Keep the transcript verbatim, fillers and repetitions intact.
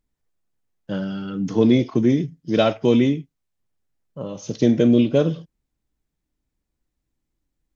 धोनी खुद ही, विराट कोहली, अ, सचिन तेंदुलकर,